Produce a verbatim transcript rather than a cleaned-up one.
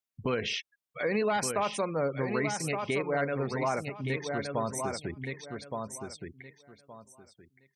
Bush. Any last Bush. thoughts on the, the racing at Gateway? I know there's a lot of mixed response this week. Mixed response this week. Mixed response this week.